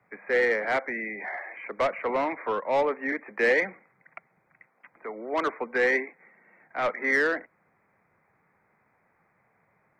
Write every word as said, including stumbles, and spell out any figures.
to say a happy Shabbat Shalom for all of you today. It's a wonderful day out here.